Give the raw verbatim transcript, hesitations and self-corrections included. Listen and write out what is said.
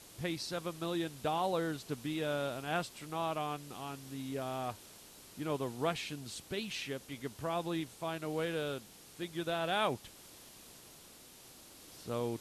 pay seven million dollars to be a, an astronaut on, on the, uh, you know, the Russian spaceship, you could probably find a way to figure that out. So